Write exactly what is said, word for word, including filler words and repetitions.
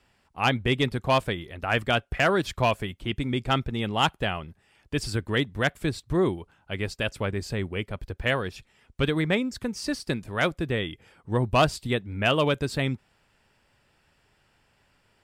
I'm big into coffee, and I've got Parrish coffee keeping me company in lockdown. This is a great breakfast brew. I guess that's why they say wake up to Parrish. But it remains consistent throughout the day, robust yet mellow at the same time.